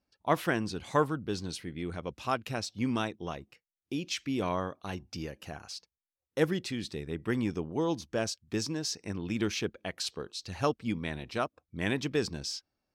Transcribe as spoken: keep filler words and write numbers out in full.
Our friends at Harvard Business Review have a podcast you might like, H B R IdeaCast. Every Tuesday, they bring you the world's best business and leadership experts to help you manage up, manage a business,